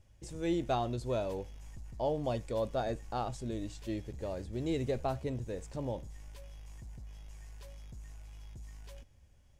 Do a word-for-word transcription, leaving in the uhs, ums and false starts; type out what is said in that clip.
It's rebound as well. Oh my god, that is absolutely stupid, guys. We need to get back into this. Come on.